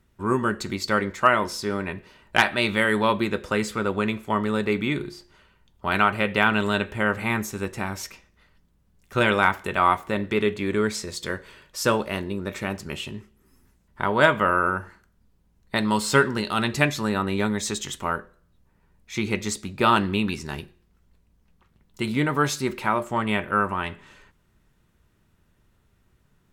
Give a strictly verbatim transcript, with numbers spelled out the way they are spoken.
rumored to be starting trials soon, and that may very well be the place where the winning formula debuts. Why not head down and lend a pair of hands to the task? Claire laughed it off, then bid adieu to her sister, so ending the transmission. However, and most certainly unintentionally on the younger sister's part, she had just begun Mimi's night. The University of California at Irvine